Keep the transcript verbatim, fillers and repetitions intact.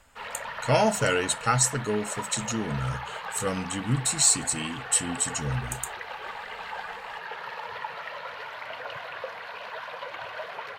Car ferries pass the Gulf of Tadjourna from Djibouti City to Tadjourna.